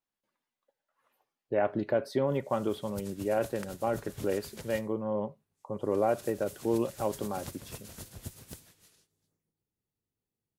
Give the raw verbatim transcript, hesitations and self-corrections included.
Le applicazioni, quando sono inviate nel marketplace, vengono controllate da tool automatici.